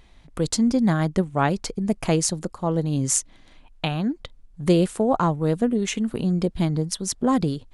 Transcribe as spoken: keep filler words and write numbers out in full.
Britain denied the right in the case of the colonies, and therefore our revolution for independence was bloody,